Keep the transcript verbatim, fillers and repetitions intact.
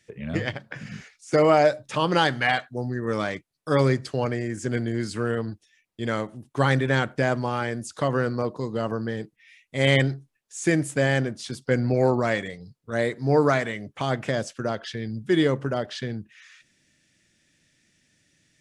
you know? Yeah. So uh, Tom and I met when we were like early twenties in a newsroom, you know, grinding out deadlines, covering local government. And since then, it's just been more writing, right? More writing, podcast production, video production.